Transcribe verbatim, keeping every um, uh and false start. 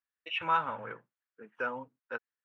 de chimarrão eu. Então,